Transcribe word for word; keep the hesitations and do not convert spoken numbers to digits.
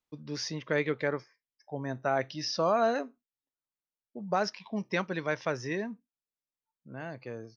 do síndico aí que eu quero comentar aqui só é o básico que com o tempo ele vai fazer, né, que é